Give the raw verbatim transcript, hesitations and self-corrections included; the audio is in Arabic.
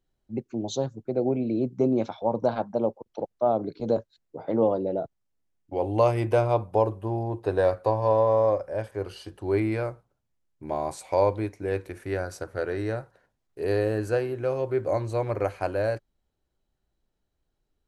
ليك في المصايف وكده، قول لي ايه الدنيا في حوار دهب ده لو كنت رحتها قبل كده، وحلوه ولا لا؟ والله دهب برضو طلعتها آخر شتوية مع أصحابي، طلعت فيها سفرية. إيه، زي اللي هو بيبقى نظام الرحلات.